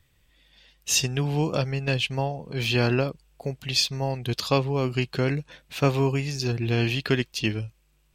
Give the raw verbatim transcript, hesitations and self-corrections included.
Ces nouveaux aménagements, via l'accomplissement de travaux agricoles, favorisent la vie collective.